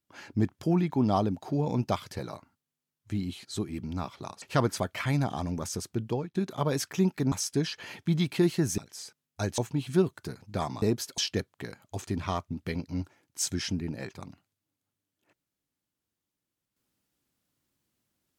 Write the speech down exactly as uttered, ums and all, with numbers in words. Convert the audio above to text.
mit polygonalem Chor und Dachteller, wie ich soeben nachlas. Ich habe zwar keine Ahnung, was das bedeutet, aber es klingt gymnastisch, wie die Kirche selbst, als auf mich wirkte, damals, selbst Steppke auf den harten Bänken zwischen den Eltern.